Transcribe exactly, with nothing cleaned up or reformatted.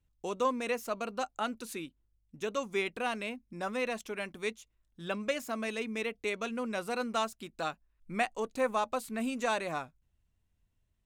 ਉਦੋਂ ਮੇਰੇ ਸਬਰ ਦਾ ਅੰਤ ਸੀ ਜਦੋਂ ਵੇਟਰਾਂ ਨੇ ਨਵੇਂ ਰੈਸਟੋਰੈਂਟ ਵਿੱਚ ਲੰਬੇ ਸਮੇਂ ਲਈ ਮੇਰੇ ਟੇਬਲ ਨੂੰ ਨਜ਼ਰਅੰਦਾਜ਼ ਕੀਤਾ। ਮੈਂ ਉੱਥੇ ਵਾਪਸ ਨਹੀਂ ਜਾ ਰਿਹਾ।